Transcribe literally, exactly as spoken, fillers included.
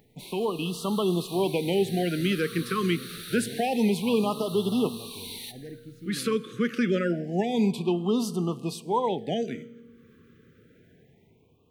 authority, somebody in this world that knows more than me that can tell me this problem is really not that big a deal. We so quickly want to run to the wisdom of this world, don't we?